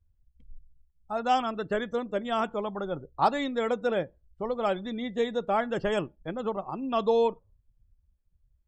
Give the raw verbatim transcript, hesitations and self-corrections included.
அதுதான் அந்த சரித்திரம் தனியாக சொல்லப்படுகிறது. அதை இந்த இடத்துல சொல்லுகிறார். இது நீ செய்த தாழ்ந்த செயல். என்ன சொல்ற? அன்னதோர்